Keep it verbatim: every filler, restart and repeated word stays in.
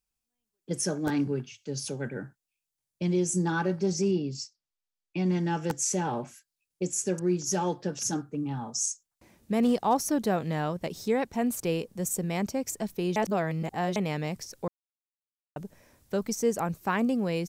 It's a language disorder. It is not a disease in and of itself. It's the result of something else. Many also don't know that here at Penn State, the semantics aphasia or dynamics or focuses on finding ways